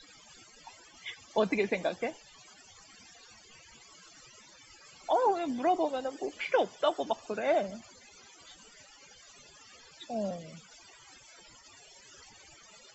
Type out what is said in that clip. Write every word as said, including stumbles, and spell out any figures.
어떻게 생각해? 어, 왜 물어보면은 뭐 필요 없다고 막 그래. 어.